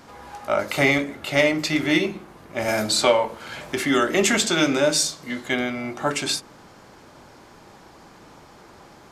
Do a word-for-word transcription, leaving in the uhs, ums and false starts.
uh, K A M T V, and so if you are interested in this, you can purchase